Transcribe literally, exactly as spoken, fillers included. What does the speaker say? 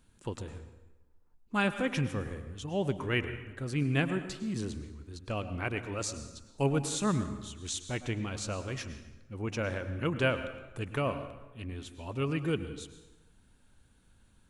Full to him. My affection for him is all the greater because he never teases me with his dogmatic lessons or with sermons respecting my salvation, of which I have no doubt that God, in his fatherly goodness,